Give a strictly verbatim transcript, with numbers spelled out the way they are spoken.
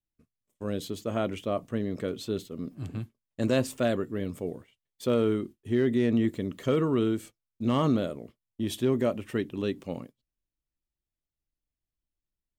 for instance, the Hydrostock Premium Coat system, mm-hmm. and that's fabric reinforced. So here again, you can coat a roof non-metal. You still got to treat the leak point.